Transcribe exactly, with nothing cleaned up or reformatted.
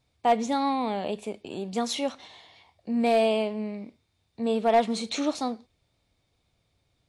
pas bien, euh, et, et bien sûr, mais, mais voilà, je me suis toujours sentie